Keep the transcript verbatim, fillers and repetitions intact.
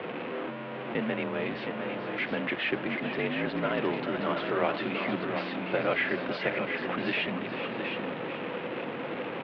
In many ways, Schmendrick's shipping container is an idol to the Nosferatu hubris that ushered the Second Inquisition.